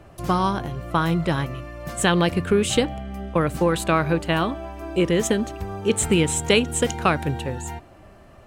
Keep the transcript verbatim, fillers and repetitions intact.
Spa and fine dining. Sound like a cruise ship or a four-star hotel? It isn't. It's the Estates at Carpenter's.